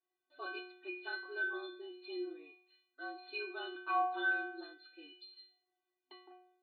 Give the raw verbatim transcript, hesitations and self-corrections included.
for its spectacular mountain scenery and serene alpine landscapes.